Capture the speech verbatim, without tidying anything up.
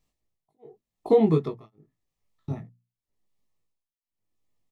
こ昆布とか、はい。